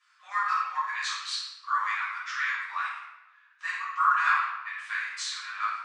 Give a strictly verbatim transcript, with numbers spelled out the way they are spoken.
or little organisms growing on the tree of life. They would burn out and fade soon enough.